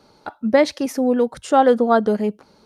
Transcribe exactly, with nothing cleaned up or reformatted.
باش كيسولوك tu as le droit de répondre.